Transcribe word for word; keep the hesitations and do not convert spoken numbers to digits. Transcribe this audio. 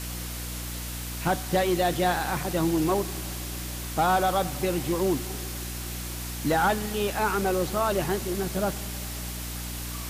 حتى إذا جاء أحدهم الموت قال رب ارجعون لعلي أعمل صالحا فيما تركت